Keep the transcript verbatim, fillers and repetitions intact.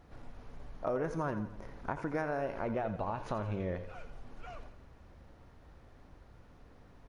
Oh, that's my... I forgot I, I got bots on here.